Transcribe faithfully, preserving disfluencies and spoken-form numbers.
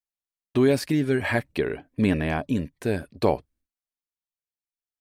Då jag skriver hacker menar jag inte dator.